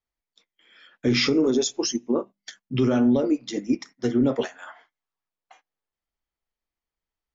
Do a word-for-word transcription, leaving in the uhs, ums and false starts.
Això només és possible durant la mitjanit de lluna plena.